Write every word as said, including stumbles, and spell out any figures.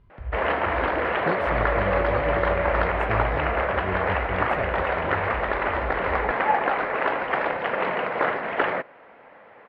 Kurz nachdem die Autobahn verlassen hatten, wurde die Polizei verständigt.